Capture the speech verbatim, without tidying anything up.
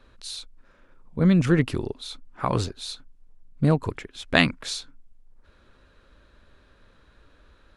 women's ridicules, houses, mail coaches, banks.